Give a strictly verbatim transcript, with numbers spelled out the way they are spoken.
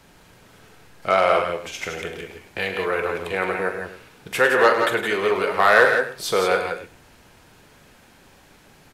Uh, I'm just trying to get the angle right on the camera here. The trigger button could be a little bit higher so that